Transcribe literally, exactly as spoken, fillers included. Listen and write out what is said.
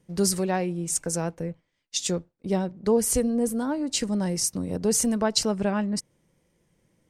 дозволяє їй сказати, що я досі не знаю, чи вона існує, досі не бачила в реальності.